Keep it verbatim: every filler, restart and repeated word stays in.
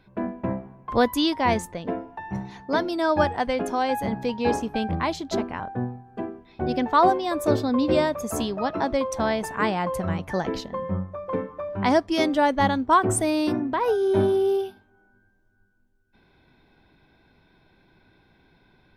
What do you guys think? Let me know what other toys and figures you think I should check out. You can follow me on social media to see what other toys I add to my collection. I hope you enjoyed that unboxing. Bye!